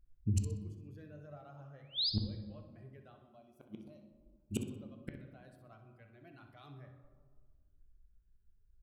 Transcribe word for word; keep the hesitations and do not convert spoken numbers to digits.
جو کچھ مجھے نظر آ رہا ہے وہ ایک بہت مہنگے داموں والی سروس ہے جو متوقع نتائج فراہم کرنے میں ناکام ہے۔